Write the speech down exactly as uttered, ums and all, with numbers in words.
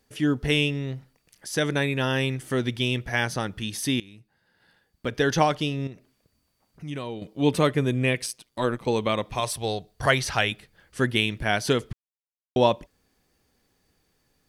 if you're paying seven ninety-nine for the Game Pass on P C, but they're talking, you know, we'll talk in the next article about a possible price hike for Game Pass. So if go up